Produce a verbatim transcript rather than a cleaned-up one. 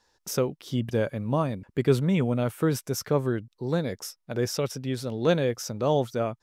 So keep that in mind. Because me, when I first discovered Linux and I started using Linux and all of that,